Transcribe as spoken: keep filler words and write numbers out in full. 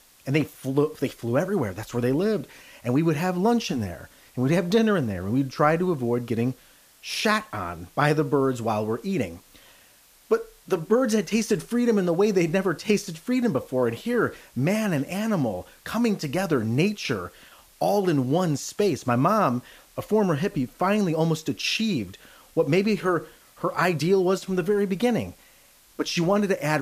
And they flew, they flew everywhere. That's where they lived. And we would have lunch in there. And we'd have dinner in there. And we'd try to avoid getting shat on by the birds while we're eating. But the birds had tasted freedom in the way they'd never tasted freedom before. And here, man and animal coming together, nature, all in one space. My mom, a former hippie, finally almost achieved what maybe her, her ideal was from the very beginning. But she wanted to add